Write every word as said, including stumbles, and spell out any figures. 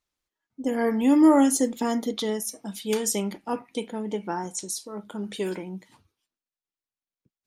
There are numerous advantages of using optical devices for computing.